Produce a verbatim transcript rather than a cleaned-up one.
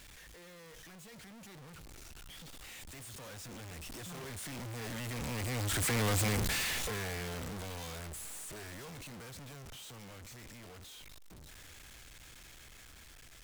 Øh, man ser en kvinde klædt rundt. Det forstår jeg simpelthen ikke. Jeg så en film her i weekenden, jeg kan ikke huske, finde var sådan en, øh, hvor øh, jo med Kim Basinger, som var klædt i rødt.